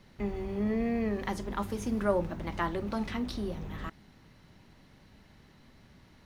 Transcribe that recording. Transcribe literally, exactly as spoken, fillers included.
อืมอาจจะเป็นออฟฟิศซินโดรมกับเป็นอาการเริ่มต้นข้างเคียงนะคะ